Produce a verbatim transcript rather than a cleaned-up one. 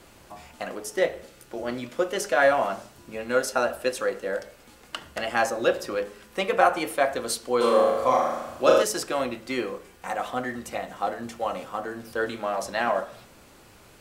and it would stick. But when you put this guy on, you're going to notice how that fits right there, and it has a lip to it. Think about the effect of a spoiler on a car. What this is going to do at one hundred ten, one hundred twenty, one hundred thirty miles an hour,